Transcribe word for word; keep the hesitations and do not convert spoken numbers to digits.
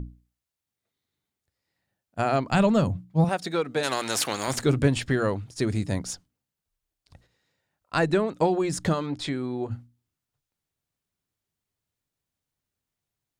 Um, I don't know. We'll have to go to Ben on this one. Let's go to Ben Shapiro, see what he thinks. I don't always come to